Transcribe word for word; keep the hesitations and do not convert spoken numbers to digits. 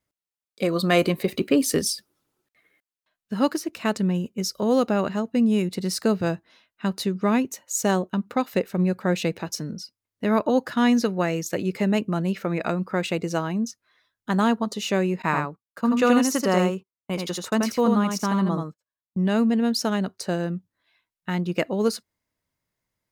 It was made in fifty pieces. The Huggers Academy is all about helping you to discover how to write, sell, and profit from your crochet patterns. There are all kinds of ways that you can make money from your own crochet designs, and I want to show you how. Come, Come join, join us today, and it's just twenty-four dollars and ninety-nine cents a month, no minimum sign-up term, and you get all the